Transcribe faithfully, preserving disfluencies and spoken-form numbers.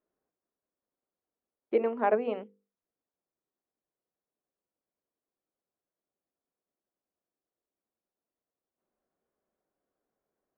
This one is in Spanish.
Tiene un jardín.